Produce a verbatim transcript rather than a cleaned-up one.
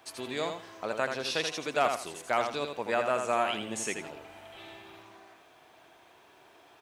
studio, ale także sześciu wydawców. Każdy odpowiada za inny sygnał.